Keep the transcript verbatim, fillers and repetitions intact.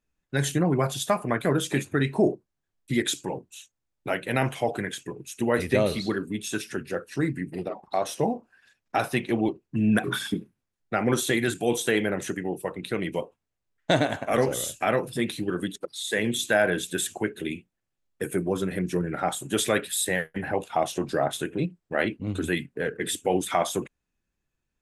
Next thing you know, we watch the stuff. I'm like, yo, this kid's pretty cool. He explodes. Like, and I'm talking explodes. Do I he think does. he would have reached this trajectory without Pasto? I think it would not. Now I'm going to say this bold statement. I'm sure people will fucking kill me, but I don't. Right. I don't think he would have reached the same status this quickly if it wasn't him joining the Hostile. Just like Sam helped Hostile drastically, right? Because mm-hmm. they uh, exposed Hostile